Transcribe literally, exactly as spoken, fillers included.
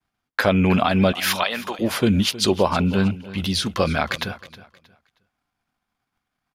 kann nun einmal die freien Berufe nicht so behandeln wie die Supermärkte.